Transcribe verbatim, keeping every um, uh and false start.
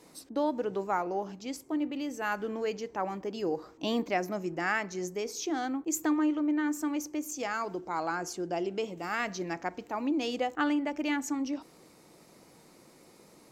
dobro do valor disponibilizado no edital anterior. Entre as novidades deste ano estão a iluminação especial do Palácio da Liberdade, na capital mineira, além da criação de